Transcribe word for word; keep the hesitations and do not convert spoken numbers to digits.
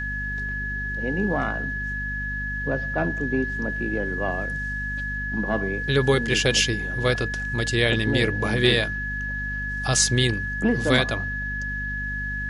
Любой пришедший в этот материальный мир Бхавея, Асмин, в этом,